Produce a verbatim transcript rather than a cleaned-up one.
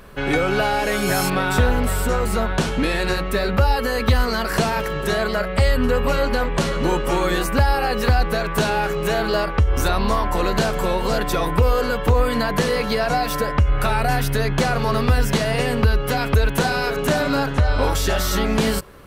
Yo'llaring chin so'zim, meni telbadiganlar haqdirlar. Endi bildim, bu poyezdlar ajratar taqdirlar. Zamon qo'lida qo'g'irchoq bo'lib o'ynadik, yarashdi, qarashdi karmonimizga. Endi taqdir taqdirlar o'xshashingiz